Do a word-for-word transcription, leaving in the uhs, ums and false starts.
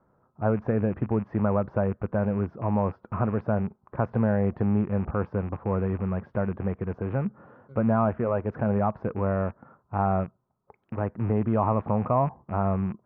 I would say that people would see my website, but then it was almost one hundred percent customary to meet in person before they even like started to make a decision. Mm-hmm. But now I feel like it's kind of the opposite, where uh, like maybe I'll have a phone call. Um,